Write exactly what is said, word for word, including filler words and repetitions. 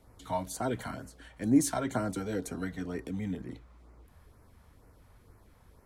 called cytokines. And these cytokines are there to regulate immunity.